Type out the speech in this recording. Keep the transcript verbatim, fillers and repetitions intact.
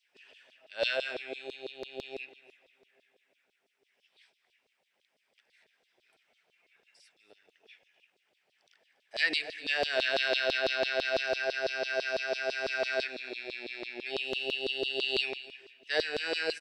آمين. ألف لام ميم.